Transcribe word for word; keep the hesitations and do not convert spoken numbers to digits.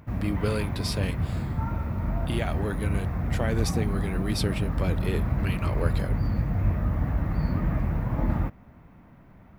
be willing to say, yeah, we're going to try this thing, we're going to research it, but it may not work out.